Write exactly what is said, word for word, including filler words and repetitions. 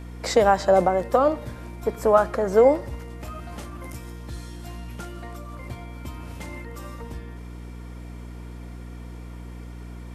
קשירה של הבריטון בצורה כזו.